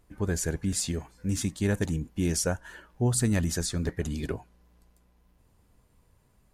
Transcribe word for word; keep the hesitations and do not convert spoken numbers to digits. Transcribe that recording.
tipo de servicio, ni siquiera de limpieza o señalización de peligro.